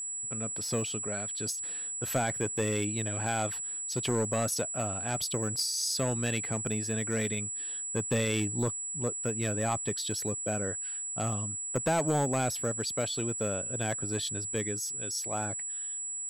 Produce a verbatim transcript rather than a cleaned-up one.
Open up the Social Graph, just the fact that they, you know, have such a robust uh, app store and so many companies integrating that they look, look that, you know, the optics just look better. Um, but that won't last forever, especially with a, an acquisition as big as, as Slack.